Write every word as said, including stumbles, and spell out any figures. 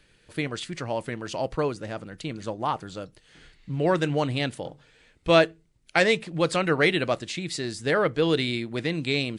Famers, future Hall of Famers, all pros they have on their team. There's a lot. There's a more than one handful. But I think what's underrated about the Chiefs is their ability within games